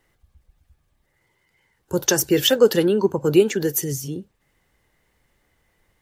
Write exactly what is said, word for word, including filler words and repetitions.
Podczas pierwszego treningu po podjęciu decyzji